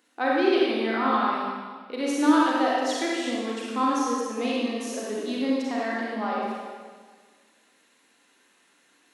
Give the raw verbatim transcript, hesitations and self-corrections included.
I read it in your eye. It is not of that description which promises the maintenance of an even tenor in life.